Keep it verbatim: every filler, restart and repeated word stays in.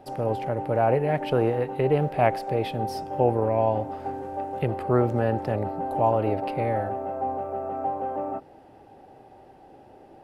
Hospitals try to put out, it actually it, it impacts patients' overall improvement and quality of care.